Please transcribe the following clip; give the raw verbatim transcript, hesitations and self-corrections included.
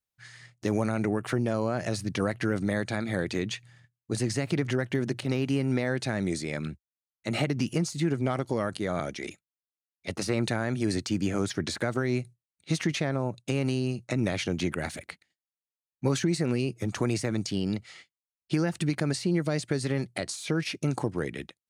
then went on to work for NOAA as the Director of Maritime Heritage, was Executive Director of the Canadian Maritime Museum, and headed the Institute of Nautical Archaeology. At the same time, he was a T V host for Discovery, History Channel, A and E, and National Geographic. Most recently, in twenty seventeen, he left to become a Senior Vice President at Search Incorporated,